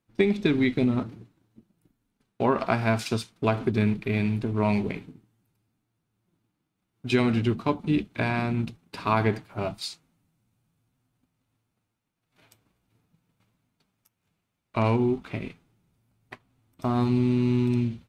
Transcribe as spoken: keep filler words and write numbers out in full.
think that we're gonna, or I have just plugged it in in the wrong way. Geometry to copy and target curves. Okay. Um,